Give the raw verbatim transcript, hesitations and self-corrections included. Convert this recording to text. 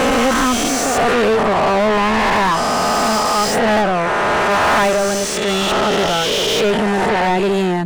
Idle in the stream, shaking them dragging in.